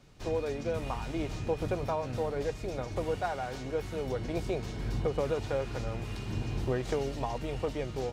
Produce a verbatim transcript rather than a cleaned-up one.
多的一个马力，做出这么大多的一个性能，会不会带来一个是稳定性，或者说这车可能维修毛病会变多？